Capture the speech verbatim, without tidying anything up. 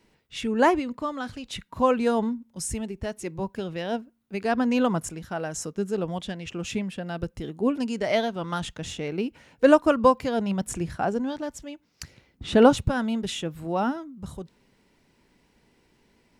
שאולי במקום להחליט שכל יום עושים מדיטציה בוקר וערב, וגם אני לא מצליחה לעשות את זה, למרות שאני שלושים שנה בתרגול, נגיד הערב ממש קשה לי, ולא כל בוקר אני מצליחה, אז אני אומרת לעצמי, שלוש פעמים בשבוע, בחודש,